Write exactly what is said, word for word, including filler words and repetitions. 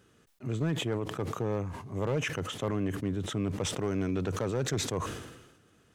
Вы знаете, я вот как врач, как сторонник медицины, построенной на доказательствах,